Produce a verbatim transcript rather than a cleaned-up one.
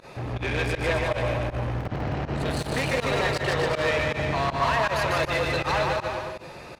Do this again. So speaking of the next giveaway, um, I have some ideas that I